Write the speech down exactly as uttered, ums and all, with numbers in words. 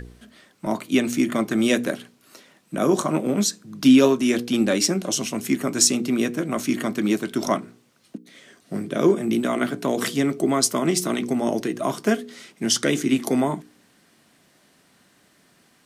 maak een vierkante meter. Nou gaan ons deel deur tien duisend as ons van vierkante sentimeter na vierkante meter toe gaan. Onthou, indien daar in 'n getal geen komma staan nie, staan die komma altyd agter en ons skuif hierdie komma